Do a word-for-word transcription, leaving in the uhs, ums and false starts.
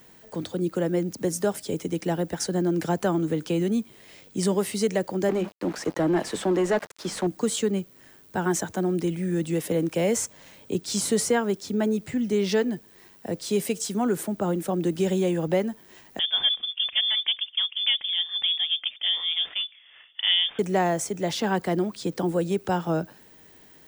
contre Nicolas Betzdorf, qui a été déclaré persona non grata en Nouvelle-Calédonie. Ils ont refusé de la condamner. Donc c'est un, ce sont des actes qui sont cautionnés par un certain nombre d'élus du F L N K S et qui se servent et qui manipulent des jeunes euh, qui effectivement le font par une forme de guérilla urbaine. C'est de la, c'est de la chair à canon qui est envoyée par, euh,